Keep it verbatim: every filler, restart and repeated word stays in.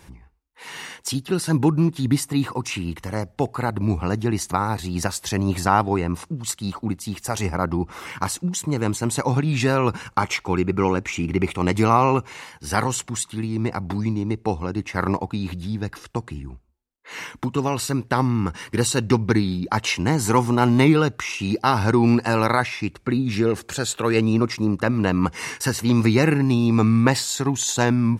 Cítil jsem bodnutí bystrých očí, které pokradmu hleděli z tváří zastřených závojem v úzkých ulicích Cařihradu a s úsměvem jsem se ohlížel, ačkoliv by bylo lepší, kdybych to nedělal, za rozpustilými a bujnými pohledy černookých dívek v Tokiu. Putoval jsem tam, kde se dobrý, ač ne zrovna nejlepší Harun el-Rašid plížil v přestrojení nočním temnem se svým věrným Mesrusem